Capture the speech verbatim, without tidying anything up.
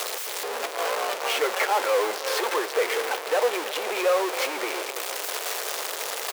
Chicago's Superstation, W G B O T V.